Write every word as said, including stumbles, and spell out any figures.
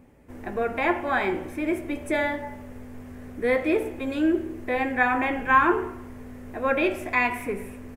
about a point. See this picture. The earth is spinning, turn round and round about its axis.